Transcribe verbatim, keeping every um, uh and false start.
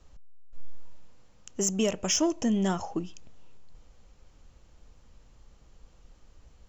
сбер пошел ты нахуй